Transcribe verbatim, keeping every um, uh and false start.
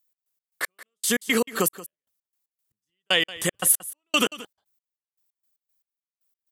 主義法こそ時代を照らすものだ。